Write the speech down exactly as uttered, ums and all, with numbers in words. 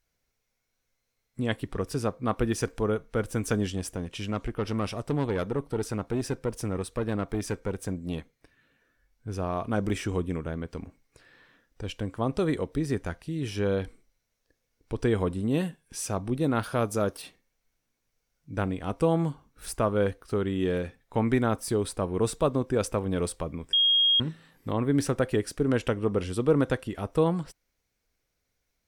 nejaký proces a na päťdesiat percent sa nič nestane. Čiže napríklad, že máš atomové jadro, ktoré sa na päťdesiat percent rozpadia, na päťdesiat percent nie. Za najbližšiu hodinu, dajme tomu. Takže ten kvantový opis je taký, že po tej hodine sa bude nachádzať daný atóm v stave, ktorý je kombináciou stavu rozpadnutý a stavu nerozpadnutý. Hm? No on vymyslel taký experiment, že tak dobre, že zoberme taký atóm